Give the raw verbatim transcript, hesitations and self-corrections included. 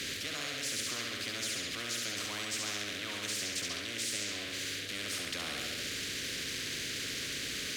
G'day, this is Greg McInnes from Brisbane, Queensland, and you're listening to my new single, Beautiful Day.